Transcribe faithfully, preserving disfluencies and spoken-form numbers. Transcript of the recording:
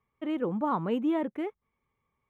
ரொம்ப அமைதியா இருக்கு.